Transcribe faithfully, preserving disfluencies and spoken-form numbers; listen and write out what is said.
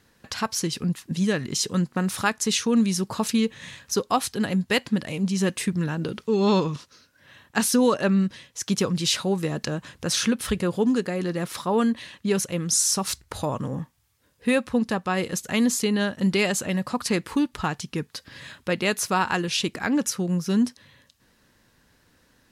tapsig und widerlich. Und man fragt sich schon, wieso Coffee so oft in einem Bett mit einem dieser Typen landet. Oh. Ach so, ähm, es geht ja um die Schauwerte. Das schlüpfrige Rumgegeile der Frauen wie aus einem Softporno. Höhepunkt dabei ist eine Szene, in der es eine Cocktail-Pool-Party gibt, bei der zwar alle schick angezogen sind,